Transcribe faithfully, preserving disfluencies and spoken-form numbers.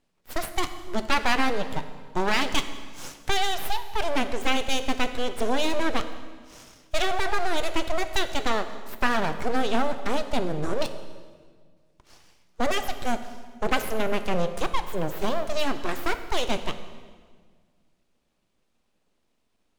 そして豚バラ肉、お揚げというシンプルな具材でいただくゾーヤ鍋。いろんなものを入れたくなっちゃうけど、スターはこのよんアイテムのみ。同じくお出汁の中にキャベツの千切りをバサッと入れて、